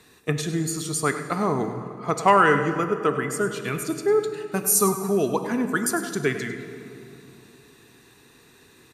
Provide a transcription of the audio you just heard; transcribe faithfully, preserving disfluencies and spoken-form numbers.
And Chibiusa is just like, oh, Hotaru, you live at the Research Institute? That's so cool. What kind of research did they do?